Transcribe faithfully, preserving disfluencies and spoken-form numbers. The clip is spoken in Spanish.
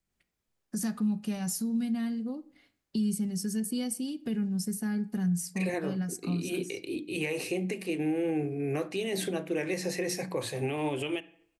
O sea, como que asumen algo y dicen eso es así, así, pero no se sabe el trasfondo de Claro, las y, cosas. y- y hay gente que n- no tiene en su naturaleza hacer esas cosas, ¿no? Yo me